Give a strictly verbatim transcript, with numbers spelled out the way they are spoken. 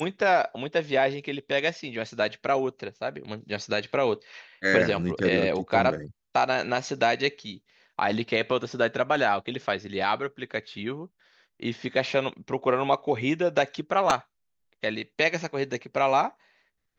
muita, muita viagem que ele pega assim, de uma cidade pra outra, sabe? Uma- De uma cidade pra outra. Por É, no exemplo, interior é, o aqui cara também. tá na, na cidade aqui, aí ele quer ir pra outra cidade trabalhar. O que ele faz? Ele abre o aplicativo e fica achando, procurando uma corrida daqui pra lá. Ele pega essa corrida daqui pra lá